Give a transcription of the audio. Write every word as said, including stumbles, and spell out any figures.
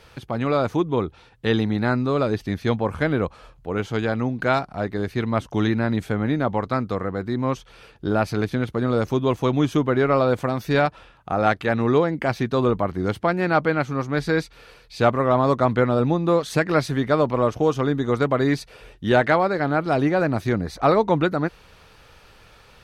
Española de fútbol, eliminando la distinción por género. Por eso ya nunca hay que decir masculina ni femenina. Por tanto, repetimos, la selección española de fútbol fue muy superior a la de Francia, a la que anuló en casi todo el partido. España en apenas unos meses se ha proclamado campeona del mundo, se ha clasificado para los Juegos Olímpicos de París y acaba de ganar la Liga de Naciones. Algo completamente